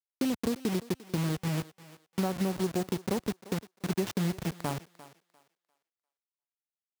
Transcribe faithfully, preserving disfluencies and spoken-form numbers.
Или крысы летит на, на дно глубокой пропасти, где шумит река.